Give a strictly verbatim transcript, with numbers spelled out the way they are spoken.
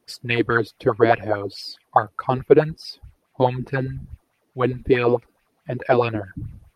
Next neighbours to Red House are Confidence, Hometon, Winfield and Eleanor.